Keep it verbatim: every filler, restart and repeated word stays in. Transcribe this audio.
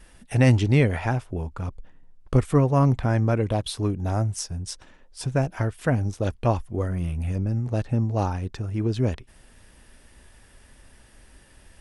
An engineer half woke up, but for a long time muttered absolute nonsense, so that our friends left off worrying him and let him lie till he was ready.